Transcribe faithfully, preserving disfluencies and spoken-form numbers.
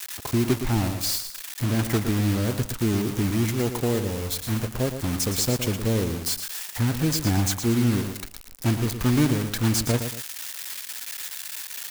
Clew to pounce, and after being led through the usual corridors and apartments of such abodes, had his mask removed, and was permitted to inspect